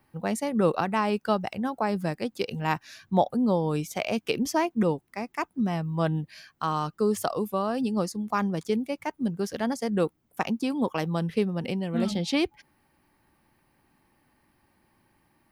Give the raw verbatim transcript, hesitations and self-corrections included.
quan sát được ở đây cơ bản nó quay về cái chuyện là mỗi người sẽ kiểm soát được cái cách mà mình uh, cư xử với những người xung quanh, và chính cái cách mình cư xử đó nó sẽ được phản chiếu ngược lại mình khi mà mình in a relationship. Ừ.